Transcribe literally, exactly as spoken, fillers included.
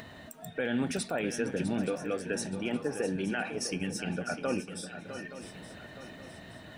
Pero en muchos países del mundo los descendientes del linaje siguen siendo católicos.